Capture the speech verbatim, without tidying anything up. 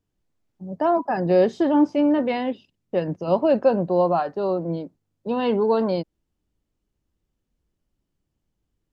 嗯但我感觉市中心那边选择会更多吧，就你，因为如果你